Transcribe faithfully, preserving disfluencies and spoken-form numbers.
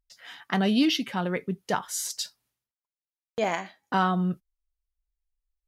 and I usually colour it with dust. Yeah. Um,